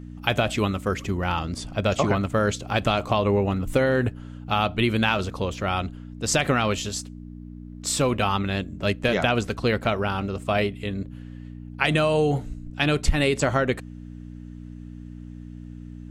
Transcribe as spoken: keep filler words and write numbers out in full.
I thought she won the first two rounds. I thought she okay. won the first. I thought Calderwood won the third, uh, but even that was a close round. The second round was just so dominant. Like that, yeah. that was the clear-cut round of the fight. And I know, I know ten eights are hard to